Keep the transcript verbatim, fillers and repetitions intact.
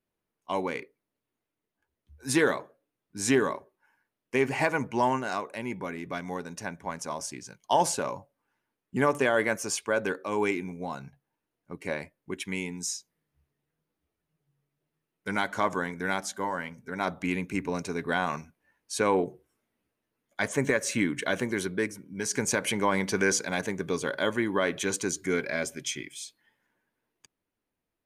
I'll wait. Zero. Zero. They haven't blown out anybody by more than ten points all season. Also, you know what they are against the spread? They're oh eight and one. Okay, which means they're not covering, they're not scoring, they're not beating people into the ground. So I think that's huge. I think there's a big misconception going into this, and I think the Bills are every right just as good as the Chiefs.